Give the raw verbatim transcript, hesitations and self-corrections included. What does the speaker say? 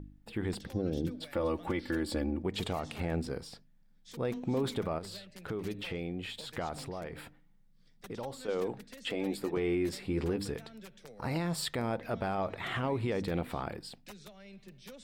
through his parents, fellow Quakers in Wichita, Kansas. Like most of us, COVID changed Scott's life. It also changed the ways he lives it. I asked Scott about how he identifies.